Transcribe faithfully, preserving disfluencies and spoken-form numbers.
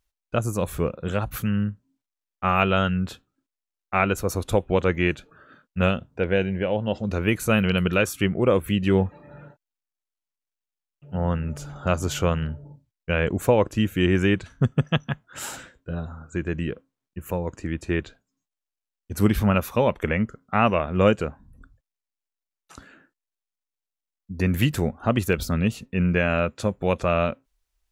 Das ist auch für Rapfen, Aaland, alles, was auf Topwater geht. Ne? Da werden wir auch noch unterwegs sein, entweder mit Livestream oder auf Video. Und das ist schon geil. U V-aktiv, wie ihr hier seht. Da seht ihr die U V-Aktivität. Jetzt wurde ich von meiner Frau abgelenkt. Aber, Leute, den Vito habe ich selbst noch nicht in der Topwater